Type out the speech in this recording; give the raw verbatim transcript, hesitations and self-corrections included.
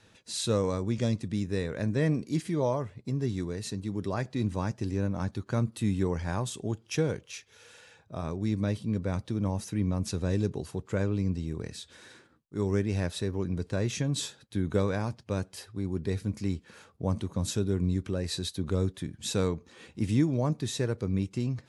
So uh, we're going to be there. And then if you are in the U S and you would like to invite Delina and I to come to your house or church, uh, we're making about two and a half, three months available for traveling in the U S. We already have several invitations to go out, but we would definitely want to consider new places to go to. So if you want to set up a meeting